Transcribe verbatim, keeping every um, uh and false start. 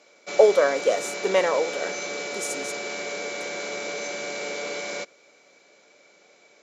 older, I guess. The men are older this season.